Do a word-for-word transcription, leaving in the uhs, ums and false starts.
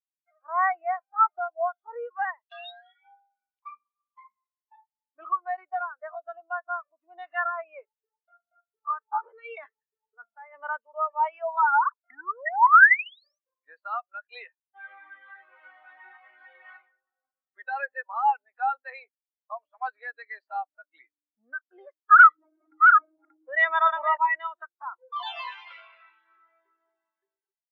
है ये सब बहुत शरीफ है, बिल्कुल मेरी तरह। देखो सलीम भाई साहब कुछ भी नहीं कह रहा है, ये काटता भी नहीं है, लगता है ये मेरा जुड़वा भाई होगा। ये साहब नकली है, पिटारे से बाहर निकालते ही हम समझ गए थे कि सांप नकली नकली सांप दुनिया मेरा जुड़वा भाई नहीं हो सकता।